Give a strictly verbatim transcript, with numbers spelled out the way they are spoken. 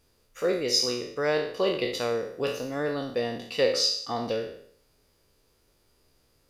Previously, Brad played guitar with the Maryland band Kix on their